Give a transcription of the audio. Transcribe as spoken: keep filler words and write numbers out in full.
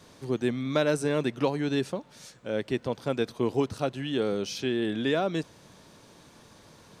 des Malaséens, des glorieux défunts, euh, qui est en train d'être retraduit euh, chez Léa. Mais